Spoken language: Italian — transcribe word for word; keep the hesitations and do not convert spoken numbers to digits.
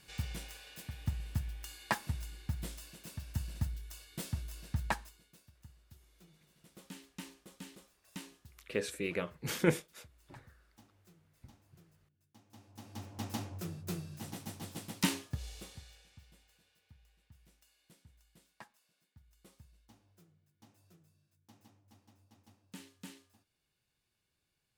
Che sfiga.